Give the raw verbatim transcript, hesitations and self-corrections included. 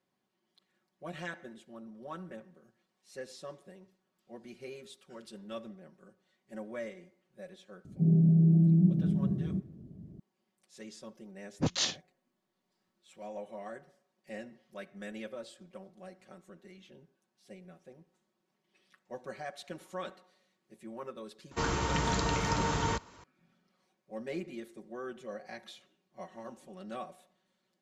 What happens when one member says something or behaves towards another member in a way that is hurtful? What does one do? Say something nasty back? Swallow hard? And, like many of us who don't like confrontation, say nothing? Or perhaps confront if you're one of those people. Or maybe if the words or acts are harmful enough,